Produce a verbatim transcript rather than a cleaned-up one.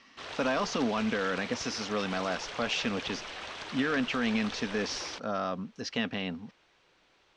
But I also wonder, and I guess this is really my last question, which is, you're entering into this um, this campaign